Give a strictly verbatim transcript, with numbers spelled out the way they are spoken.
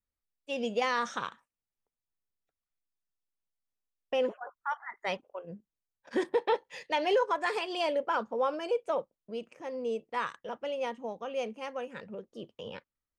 จิตวิทยาค่ะเป็นคนชอบอ่านใจคนแต่ไม่รู้เขาจะให้เรียนหรือเปล่าเพราะว่าไม่ได้จบวิทย์คณิตอะแล้วปริญญาโทก็เรียนแค่บริหารธุรกิจอะไรเงี้ย